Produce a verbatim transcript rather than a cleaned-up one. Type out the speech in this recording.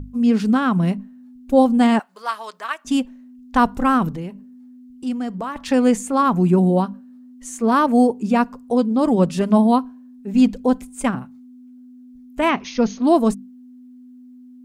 між нами повне благодаті та правди, і ми бачили славу Його, славу як однородженого від Отця. Те, що Слово